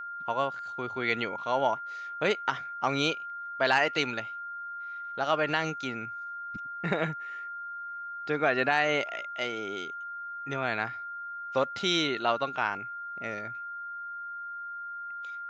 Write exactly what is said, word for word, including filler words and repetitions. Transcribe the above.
เขาก็คุยคุยกันอยู่เขาก็บอกเฮ้ยอ่ะเอางี้ไปร้านไอติมเลยแล้วก็ไปนั่งกินจนกว่าจะได้ไอไอ้เรียกว่าไงนะรสที่เราต้องการเออ